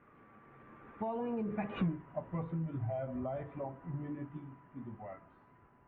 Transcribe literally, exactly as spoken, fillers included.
Following infection, a person will have lifelong immunity to the virus.